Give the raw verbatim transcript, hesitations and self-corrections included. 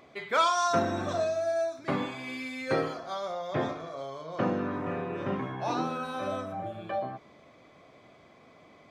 Call me, oh, all of me.